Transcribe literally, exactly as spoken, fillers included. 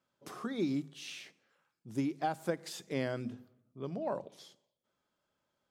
preach the ethics and the morals.